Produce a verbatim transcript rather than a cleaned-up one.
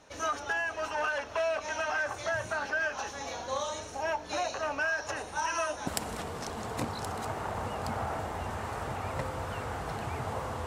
Nós temos um reitor que não respeita a gente, compromete e não...